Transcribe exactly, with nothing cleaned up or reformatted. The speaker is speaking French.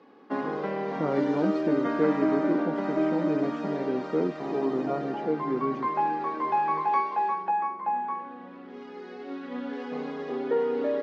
Par exemple, c'est le cas de l'autoconstruction des machines agricoles pour le maraîchage biologique.